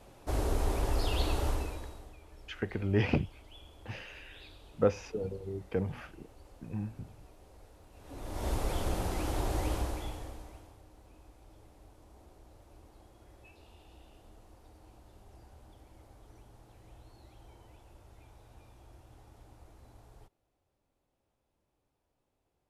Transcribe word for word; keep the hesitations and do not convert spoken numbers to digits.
مش فاكر ليه. بس آه، كان في... مم.